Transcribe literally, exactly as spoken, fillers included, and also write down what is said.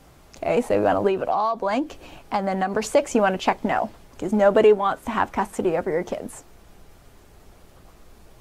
Okay, so we want to leave it all blank. And then number six, you want to check no, because nobody wants to have custody over your kids.